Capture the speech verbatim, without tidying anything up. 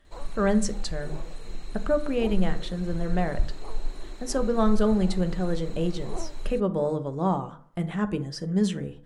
Forensic term, appropriating actions and their merit, and so belongs only to intelligent agents, capable of a law, and happiness and misery.